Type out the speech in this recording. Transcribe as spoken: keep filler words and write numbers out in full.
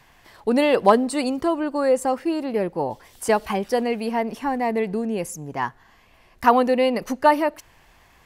오늘 원주 인터불고에서 회의를 열고 지역 발전을 위한 현안을 논의했습니다. 강원도는 국가혁